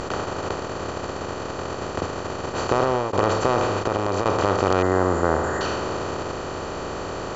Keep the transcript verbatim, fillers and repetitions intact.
старого образца тормоза трактора ю эм вэ.